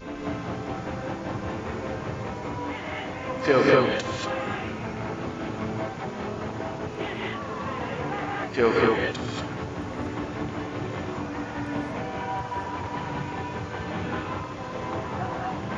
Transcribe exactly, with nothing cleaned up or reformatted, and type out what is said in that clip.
Feel good. Feel good.